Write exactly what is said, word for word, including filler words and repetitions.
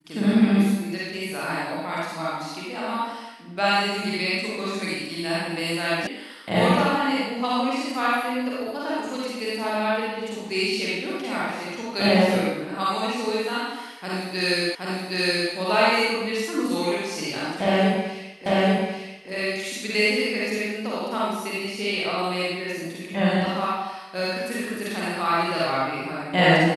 Kimin üstünde pizza, hani, o parça varmış gibi ama ben dediğim gibi benim çok hoşuma gitti yine, hani, benzer bir Evet. Orada, hani, bu hamur işi tariflerinde o kadar ufacık detaylarda bile çok değişebiliyor ki her şey. Çok Evet. garipsiyorum. Hamur işi o yüzden, hani, eee, hani, eee, kolay da yapabilirsin ama zorlu bir şey yani. Çünkü, Evet. Evet. eee, eee, küçük bir lezzet kaçırdığında o tam istediğin şeyi alamayabilirsin. Çünkü bunun Evet. daha, eee, kıtır kıtır, hani, hâli de var bir hani Evet.